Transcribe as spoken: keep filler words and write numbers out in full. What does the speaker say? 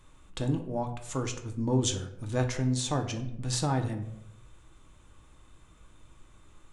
Tennant walked first with Moser, a veteran sergeant, beside him.